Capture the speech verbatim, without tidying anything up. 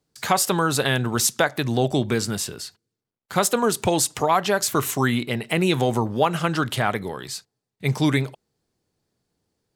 customers and respected local businesses. Customers post projects for free in any of over one hundred categories, including